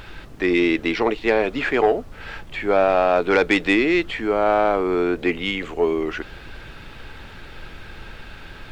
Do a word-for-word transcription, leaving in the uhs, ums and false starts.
Des, des genres littéraires différents. Tu as de la B D, tu as euh, des livres... Euh, je...